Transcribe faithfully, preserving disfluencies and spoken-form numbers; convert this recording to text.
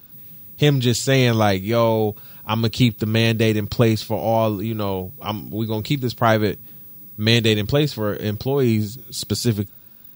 him just saying like, yo, I'm going to keep the mandate in place for all, you know, I'm we're going to keep this private mandate in place for employees specific.